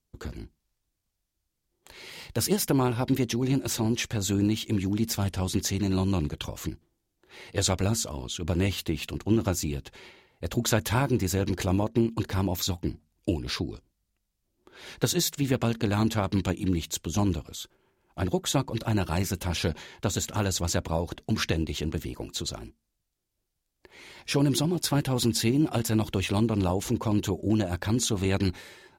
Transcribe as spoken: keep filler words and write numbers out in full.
können. Das erste Mal haben wir Julian Assange persönlich im Juli zweitausendzehn in London getroffen. Er sah blass aus, übernächtigt und unrasiert. Er trug seit Tagen dieselben Klamotten und kam auf Socken, ohne Schuhe. Das ist, wie wir bald gelernt haben, bei ihm nichts Besonderes. Ein Rucksack und eine Reisetasche, das ist alles, was er braucht, um ständig in Bewegung zu sein. Schon im Sommer zweitausendzehn, als er noch durch London laufen konnte, ohne erkannt zu werden,